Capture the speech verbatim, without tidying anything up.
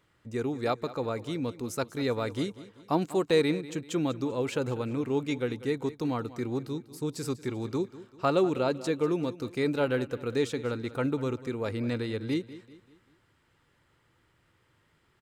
ವೈದ್ಯರು ವ್ಯಾಪಕವಾಗಿ ಮತ್ತು ಸಕ್ರಿಯವಾಗಿ ಅಂಫೊಟೆರಿನ್ ಚುಚ್ಚುಮದ್ದು ಔಷಧವನ್ನು ರೋಗಿಗಳಿಗೆ ಗೊತ್ತುಮಾಡುತ್ತಿರುವುದು ಸೂಚಿಸುತ್ತಿರುವುದು ಹಲವು ರಾಜ್ಯಗಳು ಮತ್ತು ಕೇಂದ್ರಾಡಳಿತ ಪ್ರದೇಶಗಳಲ್ಲಿ ಕಂಡುಬರುತ್ತಿರುವ ಹಿನ್ನೆಲೆಯಲ್ಲಿ